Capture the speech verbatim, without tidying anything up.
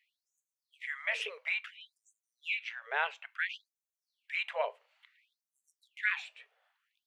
If you're missing B twelve, major mass depression. B twelve. Stressed.